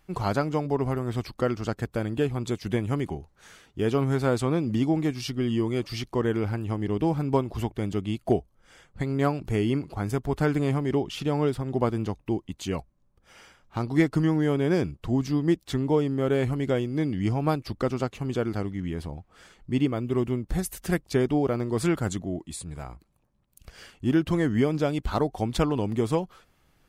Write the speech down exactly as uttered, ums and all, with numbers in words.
과장 정보를 활용해서 주가를 조작했다는 게 현재 주된 혐의고 예전 회사에서는 미공개 주식을 이용해 주식 거래를 한 혐의로도 한 번 구속된 적이 있고 횡령, 배임, 관세 포탈 등의 혐의로 실형을 선고받은 적도 있지요. 한국의 금융위원회는 도주 및 증거인멸의 혐의가 있는 위험한 주가 조작 혐의자를 다루기 위해서 미리 만들어둔 패스트트랙 제도라는 것을 가지고 있습니다. 이를 통해 위원장이 바로 검찰로 넘겨서